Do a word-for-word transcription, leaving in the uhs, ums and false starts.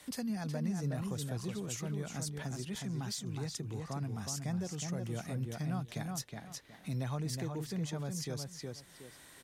آنتونی البنیزی نخست وزیر استرالیا از پذیرش مسئولیت بحران مسکن در استرالیا امتناع کرد. این در حالی است که گفته می شود سیاست